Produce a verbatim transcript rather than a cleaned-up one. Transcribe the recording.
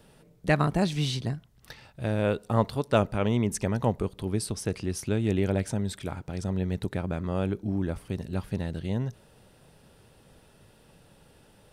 davantage vigilants? Euh, entre autres, dans, parmi les médicaments qu'on peut retrouver sur cette liste-là, il y a les relaxants musculaires, par exemple le méthocarbamol ou l'orphénadrine.